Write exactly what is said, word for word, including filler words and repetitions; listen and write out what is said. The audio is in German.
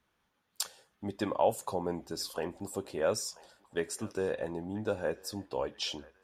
Mit dem Aufkommen des Fremdenverkehrs wechselte eine Minderheit zum Deutschen.